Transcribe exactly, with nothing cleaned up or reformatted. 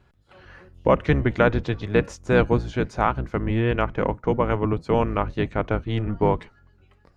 Botkin begleitete die letzte russische Zarenfamilie nach der Oktoberrevolution nach Jekaterinburg.